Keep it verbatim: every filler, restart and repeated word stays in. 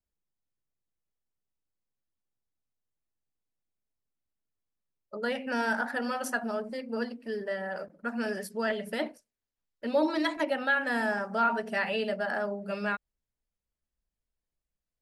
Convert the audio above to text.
والله احنا اخر مره ساعه ما قلت لك بقول لك رحنا الاسبوع اللي فات. المهم ان احنا جمعنا بعض كعيله بقى وجمعنا.